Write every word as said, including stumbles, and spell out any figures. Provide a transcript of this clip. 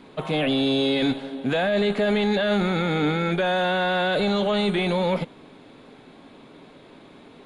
راكعين ذلك من أنباء الغيب نوحي